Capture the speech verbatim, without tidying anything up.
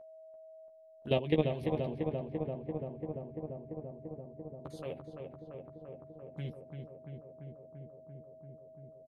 لا بجيبها